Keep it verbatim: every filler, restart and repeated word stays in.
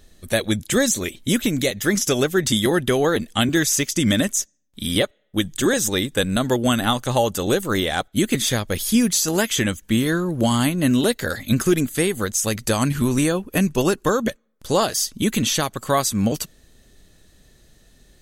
that with Drizzly, you can get drinks delivered to your door in under sixty minutes? Yep. With Drizzly, the number one alcohol delivery app, you can shop a huge selection of beer, wine, and liquor, including favorites like Don Julio and Bullet Bourbon. Plus, you can shop across multiple